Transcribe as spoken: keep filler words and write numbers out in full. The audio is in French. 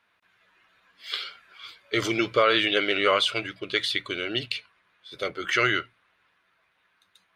Et vous nous parlez d'une amélioration du contexte économique ? C'est un peu curieux.